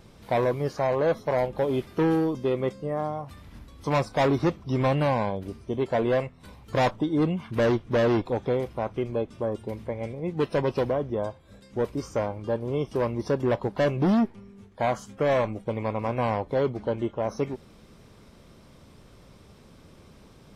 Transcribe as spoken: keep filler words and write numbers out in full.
kalau misalnya Franco itu damage-nya cuma sekali hit gimana gitu. Jadi kalian perhatiin baik-baik, oke, okay? Perhatiin baik-baik. Yang pengen ini buat coba-coba aja, buat iseng, dan ini cuma bisa dilakukan di custom, bukan di mana-mana, oke, okay? Bukan di klasik.